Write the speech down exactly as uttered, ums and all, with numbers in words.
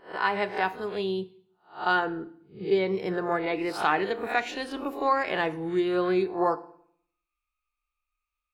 I have definitely um, been in the more negative side of the perfectionism before, and I've really worked